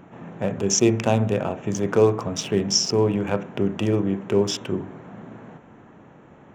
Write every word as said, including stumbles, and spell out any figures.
At the same time, there are physical constraints, so you have to deal with those too.